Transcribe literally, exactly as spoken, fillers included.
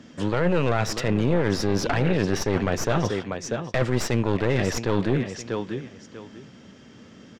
learned in the last ten years is I needed to save myself. Every single day I still do.